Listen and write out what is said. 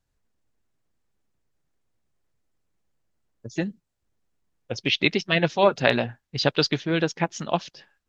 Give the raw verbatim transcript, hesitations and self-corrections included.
Das sind, das bestätigt meine Vorurteile. Ich habe das Gefühl, dass Katzen oft